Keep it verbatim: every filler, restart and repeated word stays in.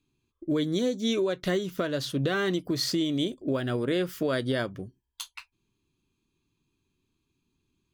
Wenyeji wa taifa la Sudani Kusini wana urefu wa ajabu.